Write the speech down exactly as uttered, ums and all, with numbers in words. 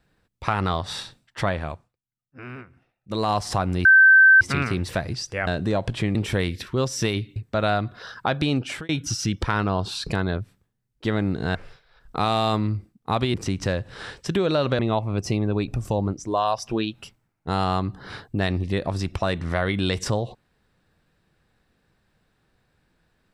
Panos, Trejo. Mm. The last time these two mm. teams faced, yeah. uh, the opportunity. Intrigued. We'll see. But um, I'd be intrigued to see Panos kind of given... Uh, um, I'll be intrigued to, to do a little bit off of a Team of the Week performance last week. Um, and then he did, obviously played very little.